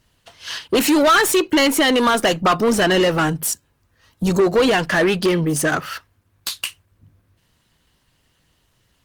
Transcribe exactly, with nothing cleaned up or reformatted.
If you want to see plenty animals like baboons and elephants, you go go Yankari Game Reserve.